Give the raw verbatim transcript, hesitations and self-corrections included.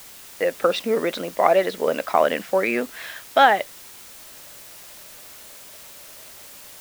the person who originally bought it is willing to call it in for you. But